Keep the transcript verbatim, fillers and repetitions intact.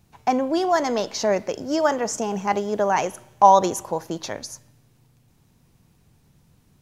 And we want to make sure that you understand how to utilize all these cool features.